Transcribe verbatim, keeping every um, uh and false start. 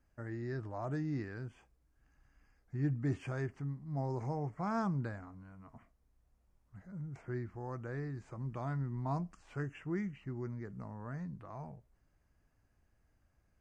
years, a lot of years, you'd be safe to mow the whole farm down, you know. Three, four days, sometimes a month, six weeks, you wouldn't get no rain at all.